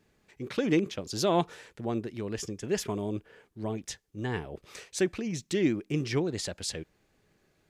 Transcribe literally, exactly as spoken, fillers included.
including, chances are, the one that you're listening to this one on right now. So please do enjoy this episode.